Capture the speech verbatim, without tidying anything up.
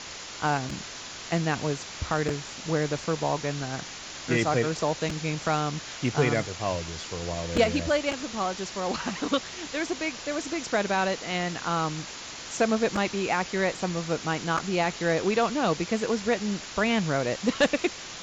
Um, and that was part of where the Furbolg and the Soccer played, Soul thing came from. He played um, anthropologist for a while there. Yeah, he yeah. played anthropologist for a while. there was a big there was a big spread about it, and um, some of it might be accurate, some of it might not be accurate. We don't know because it was written. Bran wrote it.